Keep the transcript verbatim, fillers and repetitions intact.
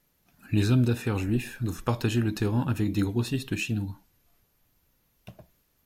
Les hommes d'affaires juifs doivent partager le terrain avec des grossistes chinois.